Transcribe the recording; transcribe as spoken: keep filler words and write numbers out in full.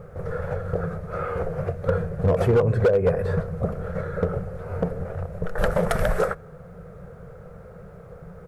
Not too long to go yet.